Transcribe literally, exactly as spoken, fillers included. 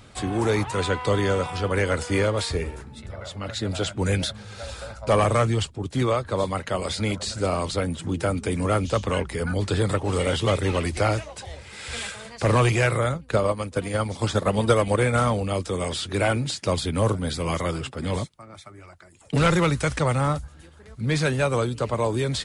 Figura i trajectòria de José María García va ser dels màxims exponents de la ràdio esportiva que va marcar les nits dels anys vuitanta i noranta, però el que molta gent recordarà és la rivalitat, per no dir guerra, que va mantenir amb José Ramón de la Morena, un altre dels grans, dels enormes de la ràdio espanyola. Una rivalitat que va anar més enllà de la lluita per l'audiència,